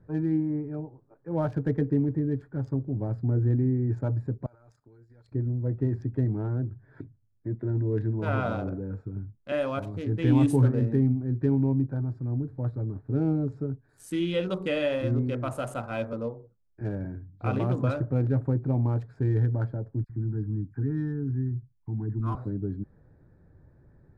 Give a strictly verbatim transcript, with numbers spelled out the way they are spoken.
Ele, eu, eu acho até que ele tem muita identificação com o Vasco, mas ele sabe separar as coisas e acho que ele não vai que- se queimar entrando hoje numa rodada Cara, dessa. é, eu acho Eu acho que que ele tem tem uma isso corre- ele também. tem, ele tem um nome internacional muito forte lá na França Se ele não quer, não quer e passar essa raiva, não. é, já Além do basta, acho que mais, para ele já foi traumático ser rebaixado com o time em dois mil e treze, como ele não foi em nossa. dois mil.